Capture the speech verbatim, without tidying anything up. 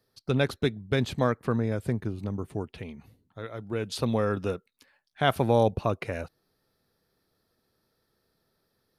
The next big benchmark for me, I think, is number fourteen. I, I read somewhere that half of all podcasts